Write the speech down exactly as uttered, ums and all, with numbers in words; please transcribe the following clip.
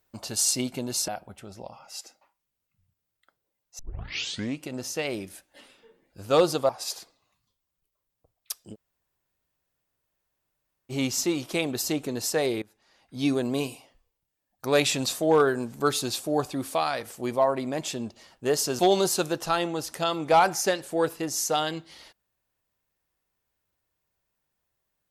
to seek and to save that which was lost. Seek and to save those of us. He, see, he came to seek and to save you and me. Galatians four and verses four through five. We've already mentioned this. As the fullness of the time was come, God sent forth his Son,